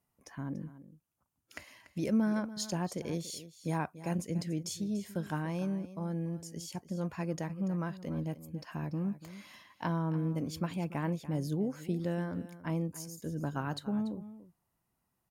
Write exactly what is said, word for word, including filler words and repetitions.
Wie immer starte ich ja ganz intuitiv rein und ich habe mir so ein paar Gedanken gemacht in den letzten Tagen, ähm, denn ich mache ja gar nicht mehr so viele Einzelberatungen.